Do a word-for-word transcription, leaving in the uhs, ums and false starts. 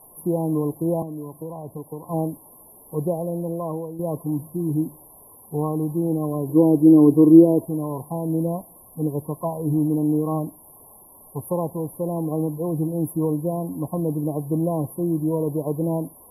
الصيام والقيام وقراءة القرآن، وجعلنا الله وإياكم فيه والدينا وأزواجنا وذرياتنا وارحامنا من غسقائه من النيران. والصلاة والسلام على مبعوث الإنس والجان محمد بن عبد الله سيد ولد عدنان